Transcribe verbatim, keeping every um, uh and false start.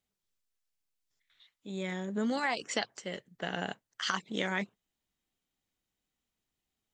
Yeah, the more I accept it, the happier I